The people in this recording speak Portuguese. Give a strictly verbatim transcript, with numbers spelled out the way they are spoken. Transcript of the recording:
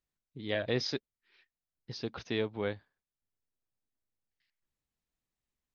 Yeah, esse, esse eu curtia bué.